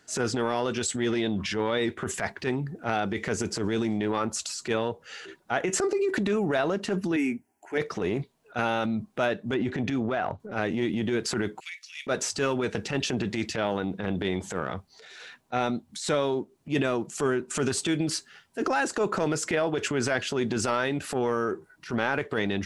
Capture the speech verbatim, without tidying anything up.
Says neurologists really enjoy perfecting uh, because it's a really nuanced skill. Uh, it's something you can do relatively quickly, um, but but you can do well. Uh, you, you do it sort of quickly, but still with attention to detail and, and being thorough. Um, so, you know, for, for the students, the Glasgow Coma Scale, which was actually designed for traumatic brain injury,